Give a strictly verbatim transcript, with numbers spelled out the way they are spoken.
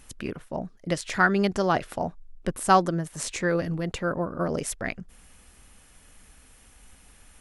It's beautiful. It is charming and delightful, but seldom is this true in winter or early spring.